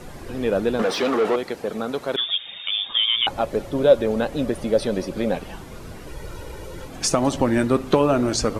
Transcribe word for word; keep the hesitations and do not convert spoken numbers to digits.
General de la Nación luego de que Fernando Carrillo apertura de una investigación disciplinaria. Estamos poniendo toda nuestra